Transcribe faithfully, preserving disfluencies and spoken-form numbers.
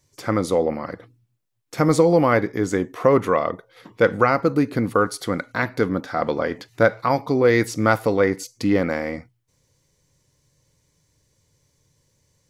temozolomide. Temozolomide is a prodrug that rapidly converts to an active metabolite that alkylates, methylates D N A.